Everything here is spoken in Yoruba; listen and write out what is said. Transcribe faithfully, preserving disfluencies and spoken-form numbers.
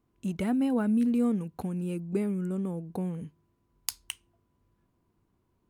ìdá mẹ́wàá mílíọ̀nù kan ní ẹgbẹ̀rún lọ́nà ọgọ́rùn-ún